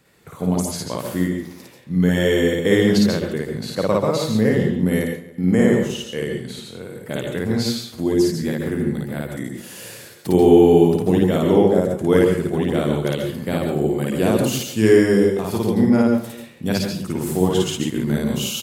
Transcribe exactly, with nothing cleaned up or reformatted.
ερχόμαστε σε επαφή με Έλληνες καλλιτέχνες. Κατά βάση με, με νέους Έλληνες καλλιτέχνες που έτσι διακρίνουμε κάτι το, το πολύ καλό, κάτι που έρχεται πολύ καλό καλλιτεχνικά από μεριά τους, και αυτό το μήνα μιας και κυκλοφόρησε ο συγκεκριμένος